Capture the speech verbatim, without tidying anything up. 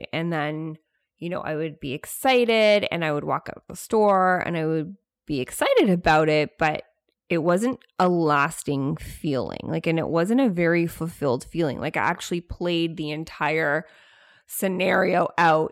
And then, you know, I would be excited and I would walk out the store and I would be excited about it, but it wasn't a lasting feeling. Like, and it wasn't a very fulfilled feeling. Like, I actually played the entire scenario out